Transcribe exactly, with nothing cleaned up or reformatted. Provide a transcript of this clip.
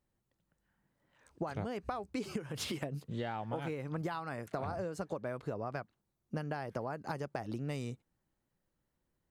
หวานเมื่อยเป้าปี้เหรอเทียนยาวมากโอเคมันยาวหน่อยแต่ว่าเออสะกดไปเผื่อว่าแบบนั่นได้แต่ว่าอาจจะแปะลิงก์ใน